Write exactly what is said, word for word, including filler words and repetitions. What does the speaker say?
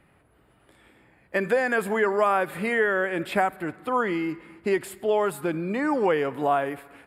And then as we arrive here in chapter three, he explores the new way of life